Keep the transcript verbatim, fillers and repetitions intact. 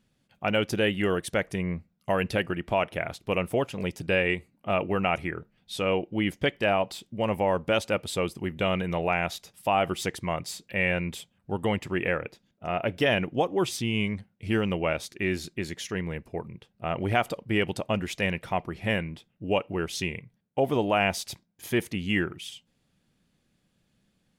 I know today you're expecting our Integrity podcast, but unfortunately today uh, we're not here. So we've picked out one of our best episodes that we've done in the last five or six months, and we're going to re-air it. Uh, again, what we're seeing here in the West is is extremely important. Uh, we have to be able to understand and comprehend what we're seeing. Over the last fifty years,